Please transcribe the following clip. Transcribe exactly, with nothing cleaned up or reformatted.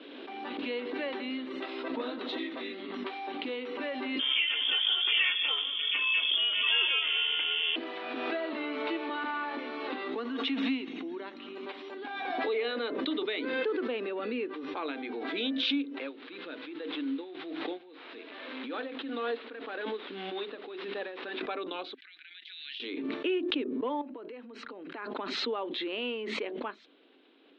Fiquei feliz quando te vi. Fiquei feliz. Feliz demais quando te vi por aqui. Oi, Ana, tudo bem? Tudo bem, meu amigo. Fala, amigo ouvinte. É o Viva a Vida de novo com você. E olha que nós preparamos muita coisa interessante para o nosso programa de hoje. E que bom podermos contar com a sua audiência, com a